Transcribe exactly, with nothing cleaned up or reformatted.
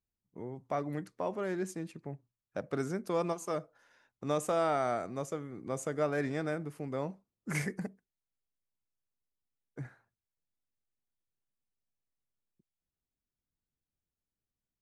Eu pago muito pau pra ele, assim, tipo, representou a nossa, a nossa, nossa, nossa galerinha, né, do fundão.